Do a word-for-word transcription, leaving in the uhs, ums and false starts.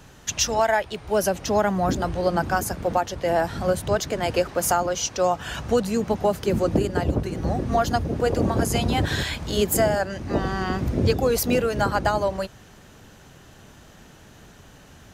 Вчора і позавчора можна було на касах побачити листочки, на яких писало, що по дві упаковки води на людину можна купити в магазині. І це м, якоюсь мірою нагадало мені